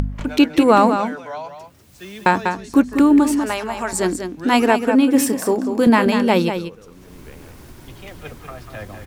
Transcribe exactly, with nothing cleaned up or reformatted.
Forty two आव गुड्डु मोसानाय महरजों नायग्राफोरनि गोसोखौ बोनानै लायो।